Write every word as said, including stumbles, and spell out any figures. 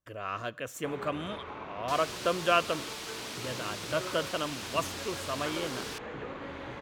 ग्राहकस्य मुखम् आरक्तं जातम् यदा दत्तधनं वस्तु समये न